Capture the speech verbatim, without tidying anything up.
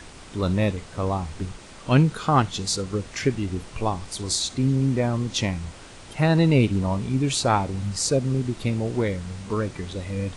Blennetic Calliope, unconscious of retributive plots, was steaming down the channel, cannonading on either side when he suddenly became aware of breakers ahead.